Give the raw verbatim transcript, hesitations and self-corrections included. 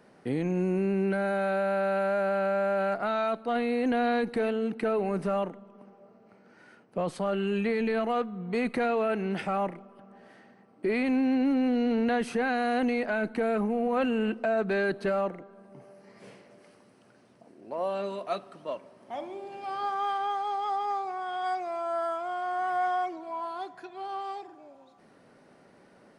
إنا أعطيناك الكوثر فصل لربك وانحر إن شانئك هو الأبتر. الله أكبر. الله أكبر.